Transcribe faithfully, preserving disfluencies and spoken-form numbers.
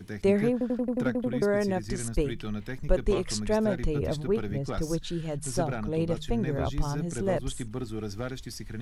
There he were enough to speak, but the extremity of weakness to which he had sunk laid a finger upon his lips.